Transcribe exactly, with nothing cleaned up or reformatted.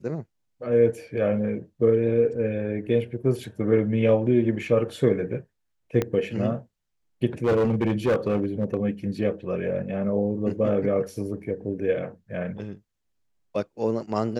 Değil mi? Evet yani böyle e, genç bir kız çıktı böyle miyavlıyor gibi şarkı söyledi tek Hı hı. başına. Gittiler onu birinci yaptılar bizim adamı ikinci yaptılar yani. Yani orada bayağı bir haksızlık yapıldı ya yani. Evet. Bak ona manga